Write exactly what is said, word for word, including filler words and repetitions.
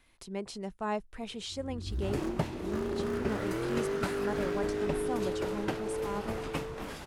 to mention the five precious shillings she gave, she could not refuse because his mother wanted him so much home to his father.